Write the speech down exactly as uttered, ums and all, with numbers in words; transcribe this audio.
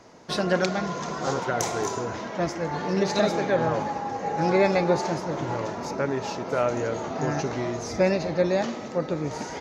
Gentlemen, I'm a translator. Translator. English translator? No. Hungarian language translator? No. Spanish, Italian, Portuguese. Uh, Spanish, Italian, Portuguese.